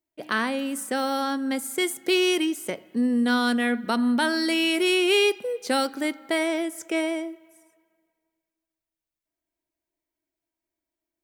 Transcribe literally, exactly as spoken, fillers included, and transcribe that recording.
I saw Missus Peary sitting on her bumbalady eating chocolate biscuits.